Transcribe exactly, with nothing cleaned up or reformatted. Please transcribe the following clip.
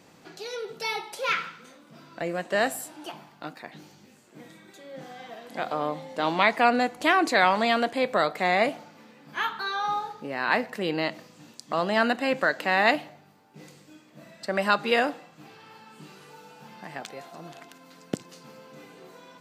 The cat. Oh, you want this? Yeah. Okay. Uh-oh. Don't mark on the counter, only on the paper, okay? Uh-oh. Yeah, I clean it. Only on the paper, okay? Do you want me to help you? I help you. Hold on.